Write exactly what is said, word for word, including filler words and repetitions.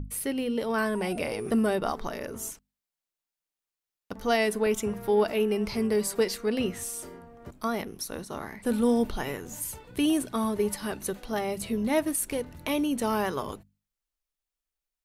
silly little anime game, the mobile players. The players waiting for a Nintendo Switch release. I am so sorry. The lore players. These are the types of players who never skip any dialogue.